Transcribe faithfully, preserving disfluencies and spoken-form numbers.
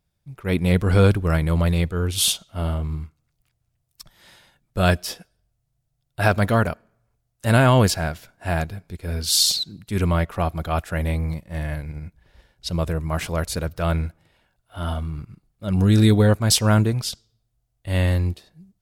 great neighborhood where I know my neighbors. Um, but I have my guard up. And I always have had, because due to my Krav Maga training and some other martial arts that I've done, um, I'm really aware of my surroundings. And